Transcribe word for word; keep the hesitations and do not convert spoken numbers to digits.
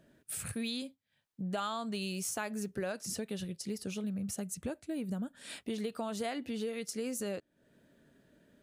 fruits dans des sacs Ziploc. C'est sûr que je réutilise toujours les mêmes sacs Ziploc, là, évidemment. Puis je les congèle, puis je les réutilise... Euh,